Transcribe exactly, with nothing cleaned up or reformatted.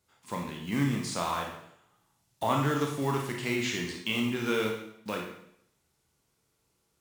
from the Union side under the fortifications into the, like,